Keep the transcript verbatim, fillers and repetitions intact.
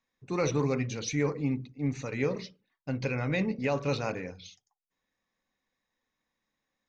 estructures d'organització inferiors, entrenament i altres àrees.